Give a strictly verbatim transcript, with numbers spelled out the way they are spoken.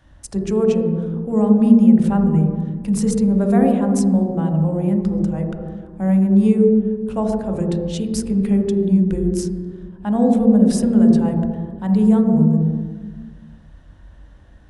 A Georgian or Armenian family consisting of a very handsome old man of Oriental type, wearing a new, cloth-covered, sheepskin coat and new boots, an old woman of similar type, and a young woman.